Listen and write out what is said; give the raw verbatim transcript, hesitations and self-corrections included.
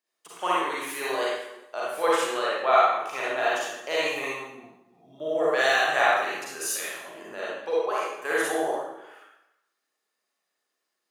to the point where you feel like, unfortunately, like, wow, I can't imagine anything more bad happening to this family. And then, but wait, there's more.